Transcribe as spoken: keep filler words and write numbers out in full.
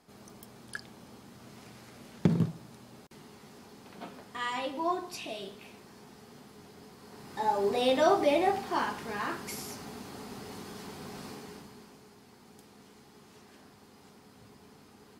I will take a little bit of Pop Rocks,